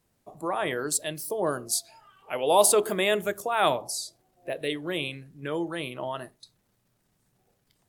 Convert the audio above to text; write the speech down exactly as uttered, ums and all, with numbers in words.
briars and thorns. I will also command the clouds, that they rain no rain on it.